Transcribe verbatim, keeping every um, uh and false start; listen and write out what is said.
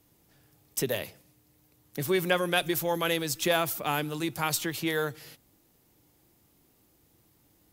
today. If we've never met before, my name is Jeff. I'm the lead pastor here.